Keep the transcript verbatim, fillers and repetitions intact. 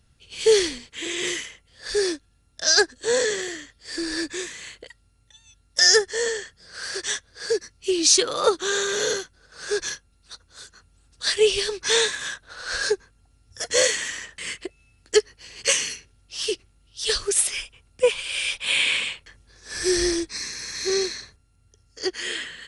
Isho, Mariyam, യൗസേപ്പേ,